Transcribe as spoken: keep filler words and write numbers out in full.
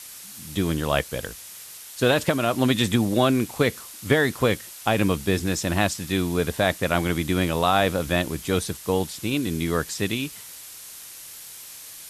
doing your life better. So that's coming up. Let me just do one quick, very quick item of business, and it has to do with the fact that I'm going to be doing a live event with Joseph Goldstein in New York City